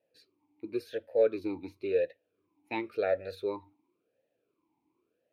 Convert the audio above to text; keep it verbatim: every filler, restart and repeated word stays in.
This record is oversteered. Thanks, lad Nisswa.